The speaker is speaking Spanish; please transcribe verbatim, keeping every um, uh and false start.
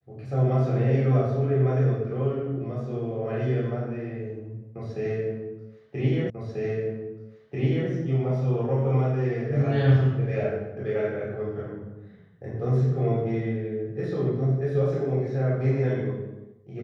O quizá un mazo negro, azul es más de control, un mazo amarillo es más de, no sé, triggers, y un mazo rojo es más de, de raspe, Ya. así, de pegar, de pegar, de pegar como enfermo. Entonces como que eso, entonces, eso hace como que sea bien dinámico. Y